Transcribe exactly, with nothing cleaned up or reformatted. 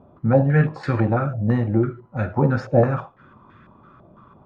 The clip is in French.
Manuel Zorrilla naît le à Buenos Aires.